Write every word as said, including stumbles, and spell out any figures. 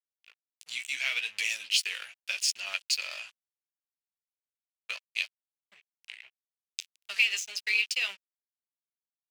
you you have an advantage there. That's not. Uh, well, yeah. Okay, this one's for you too.